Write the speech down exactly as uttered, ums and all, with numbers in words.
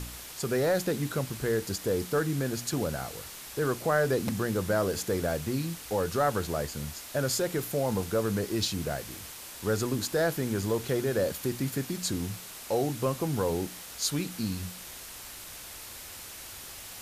So they ask that you come prepared to stay thirty minutes to an hour. They require that you bring a valid state I D or a driver's license and a second form of government-issued I D. Resolute Staffing is located at fifty fifty-two Old Buncombe Road, Suite E,